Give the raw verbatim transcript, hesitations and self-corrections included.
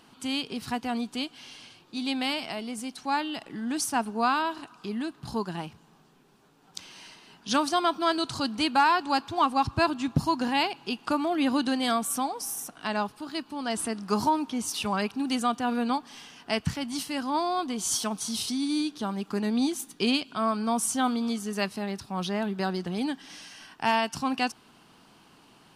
et fraternité. Il aimait les étoiles, le savoir et le progrès. J'en viens maintenant à notre débat. Doit-on avoir peur du progrès et comment lui redonner un sens? Alors, pour répondre à cette grande question, avec nous des intervenants très différents, des scientifiques, un économiste et un ancien ministre des Affaires étrangères, Hubert Védrine. À trente-quatre